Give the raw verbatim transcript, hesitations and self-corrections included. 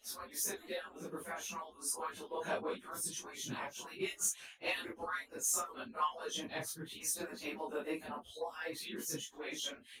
So when you sit down with a professional who's going to look at what your situation actually is and bring some knowledge and expertise to the table that they can apply to your situation,